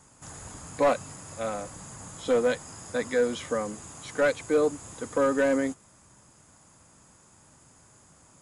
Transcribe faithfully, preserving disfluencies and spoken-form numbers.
But uh, so that that goes from scratch build to programming.